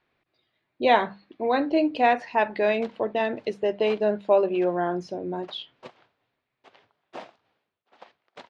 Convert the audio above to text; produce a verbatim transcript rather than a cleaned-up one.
Yeah, one thing cats have going for them is that they don't follow you around so much.